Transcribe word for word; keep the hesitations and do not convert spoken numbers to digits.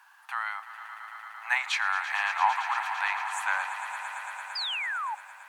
through nature and all the wonderful things that